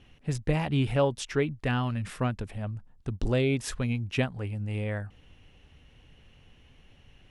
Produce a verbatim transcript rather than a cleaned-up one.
His bat he held straight down in front of him, the blade swinging gently in the air.